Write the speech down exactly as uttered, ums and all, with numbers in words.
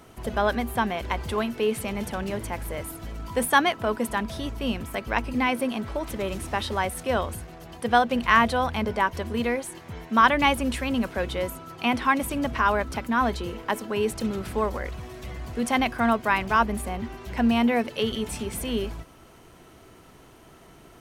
Development Summit at Joint Base San Antonio, Texas. The summit focused on key themes like recognizing and cultivating specialized skills, developing agile and adaptive leaders, modernizing training approaches, and harnessing the power of technology as ways to move forward. Lieutenant Colonel Brian Robinson, commander of A E T C,